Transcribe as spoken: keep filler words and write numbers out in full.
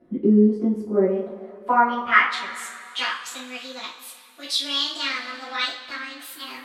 It oozed and squirted, forming patches, drops and rivulets, which ran down on the white thawing snow.